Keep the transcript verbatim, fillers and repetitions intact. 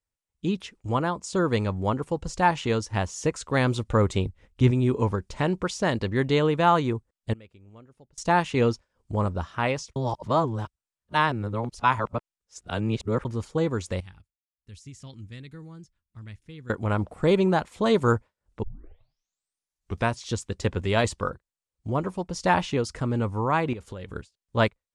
Each one-ounce serving of Wonderful Pistachios has six grams of protein, giving you over ten percent of your daily value and making Wonderful Pistachios one of the highest the flavors they have. Their sea salt and vinegar ones are my favorite when I'm craving that flavor, but, but that's just the tip of the iceberg. Wonderful Pistachios come in a variety of flavors, like